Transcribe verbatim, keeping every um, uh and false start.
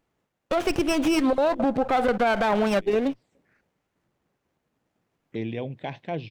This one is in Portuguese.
Eu achei que vinha de lobo por causa da, da unha dele. Ele é um carcaju.